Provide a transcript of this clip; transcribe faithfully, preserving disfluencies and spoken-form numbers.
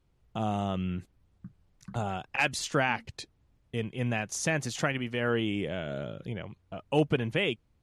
um, uh, abstract in, in that sense. It's trying to be very, uh, you know, uh, open and vague.